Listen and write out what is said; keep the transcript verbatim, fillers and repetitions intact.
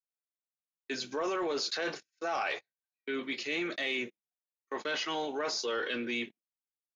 His brother was Ted Thye, who became a professional wrestler in the